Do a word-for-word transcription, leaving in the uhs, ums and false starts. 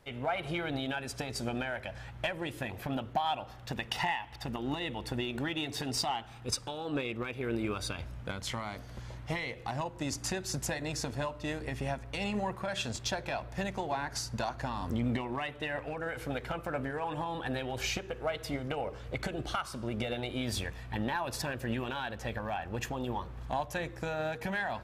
Right here in the United States of America. Everything from the bottle to the cap to the label to the ingredients inside, it's all made right here in the U S A. That's right. Hey, I hope these tips and techniques have helped you. If you have any more questions, check out pinnacle wax dot com. You can go right there, order it from the comfort of your own home, and they will ship it right to your door. It couldn't possibly get any easier. And now it's time for you and I to take a ride. Which one you want? I'll take the Camaro.